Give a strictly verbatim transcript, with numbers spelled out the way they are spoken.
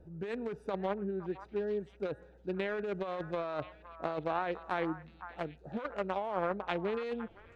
been with someone who's experienced the, the narrative of, uh, of I, I, I hurt an arm, I went in